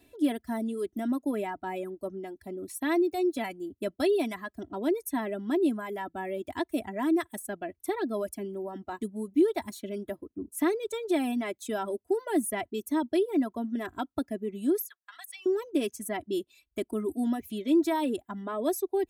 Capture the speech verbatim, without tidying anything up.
Ƙungiyar Kannywood na magoya bayan gwamnan Kano Sani Danja ne ya bayyana hakan a wani taron manema labarai da aka yi a ranar Asabar tara ga watan Nuwamba dubu biyu da ashirin da hudu. Sani Danja yana cewa hukumar zaɓe ta bayyana gwamna Abba Kabir Yusuf a matsayin wanda ya ci zaɓe da ƙuri'u mafi rinjaye, amma wasu kotu